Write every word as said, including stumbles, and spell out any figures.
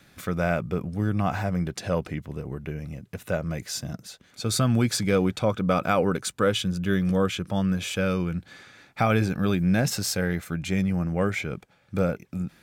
for that, but we're not having to tell people that we're doing it, if that makes sense. So some weeks ago, we talked about outward expressions during worship on this show and how it isn't really necessary for genuine worship. But